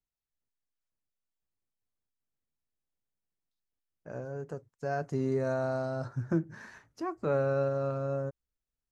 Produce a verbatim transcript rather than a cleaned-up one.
Ờ, thật ra thì ờ, chắc là